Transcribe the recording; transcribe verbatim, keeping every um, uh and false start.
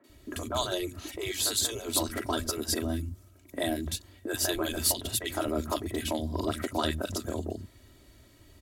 to a building, you just assume there's electric lights in the ceiling. And in the same way, this will just be kind of a computational electric light that's available.